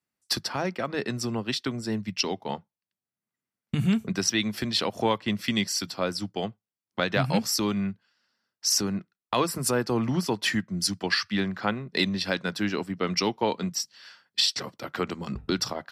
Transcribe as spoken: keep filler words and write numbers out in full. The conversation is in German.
total gerne in so einer Richtung sehen wie Joker. Mhm. Und deswegen finde ich auch Joaquin Phoenix total super, weil der mhm. auch so ein, so ein Außenseiter-Loser-Typen super spielen kann. Ähnlich halt natürlich auch wie beim Joker. Und ich glaube, da könnte man ultra